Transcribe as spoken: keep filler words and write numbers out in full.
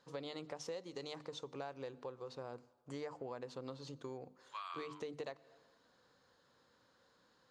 Venían en cassette y tenías que soplarle el polvo, o sea, llegué a jugar eso, no sé si tú wow. tuviste interacción.